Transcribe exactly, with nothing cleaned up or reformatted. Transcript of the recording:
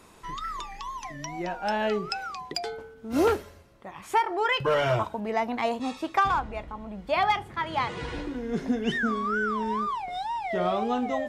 Iya, Ay. Uh, dasar burik. Bruh. Aku bilangin ayahnya Cika loh, biar kamu dijewer sekalian. Jangan dong,